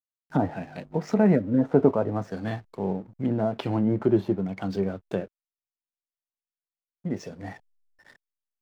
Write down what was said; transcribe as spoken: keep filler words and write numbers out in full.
はいはいはい。オーストラリアもね、そういうとこありますよね。こう、みんな基本インクルーシブな感じがあって、いいですよね。